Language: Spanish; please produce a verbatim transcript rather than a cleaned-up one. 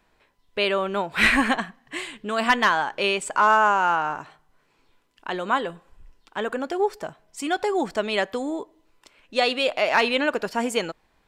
Pero no, no es a nada, es a, a lo malo, a lo que no te gusta. Si no te gusta, mira, tú, y ahí, vi- eh, ahí viene lo que tú estás diciendo.